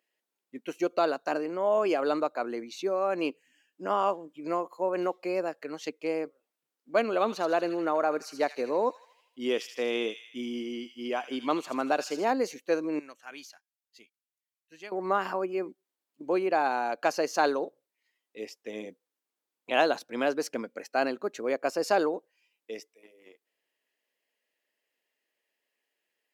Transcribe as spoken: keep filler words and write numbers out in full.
Y entonces yo toda la tarde, no, y hablando a Cablevisión, y no, no, joven, no queda, que no sé qué. Bueno, le vamos a hablar en una hora a ver si ya quedó, y, este, y, y, y vamos a mandar señales y usted nos avisa. Sí. Entonces llego, ma, oye, voy a ir a casa de Salo, este, era de las primeras veces que me prestaban el coche, voy a casa de Salo, este,